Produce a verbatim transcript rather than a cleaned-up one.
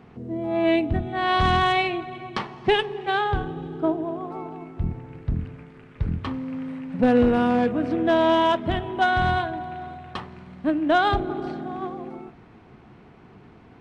Think the night cannot go on. The life was nothing but another